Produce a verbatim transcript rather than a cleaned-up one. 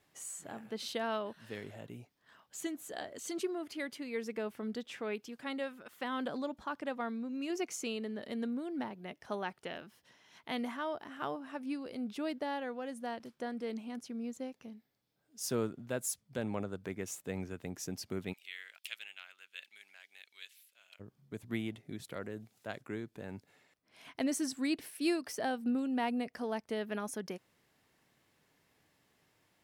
yeah. of the show. Very heady. Since uh, since you moved here two years ago from Detroit, you kind of found a little pocket of our music scene in the in the Moon Magnet Collective. And how how have you enjoyed that, or what has that done to enhance your music? And so that's been one of the biggest things, I think, since moving here. Kevin and I live at Moon Magnet with uh, with Reed, who started that group, and and this is Reed Fuchs of Moon Magnet Collective, and also Dick.